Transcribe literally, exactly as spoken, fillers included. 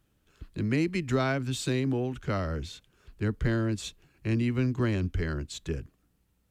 and maybe drive the same old cars their parents and even grandparents did.